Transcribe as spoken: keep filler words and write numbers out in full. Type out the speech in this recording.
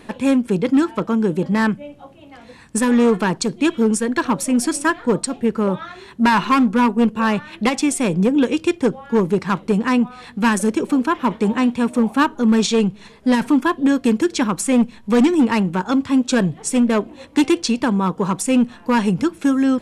thêm về đất nước và con người Việt Nam. Giao lưu và trực tiếp hướng dẫn các học sinh xuất sắc của Topical, bà Hon Brown-Winpai đã chia sẻ những lợi ích thiết thực của việc học tiếng Anh và giới thiệu phương pháp học tiếng Anh theo phương pháp Amazing, là phương pháp đưa kiến thức cho học sinh với những hình ảnh và âm thanh chuẩn, sinh động, kích thích trí tò mò của học sinh qua hình thức phiêu lưu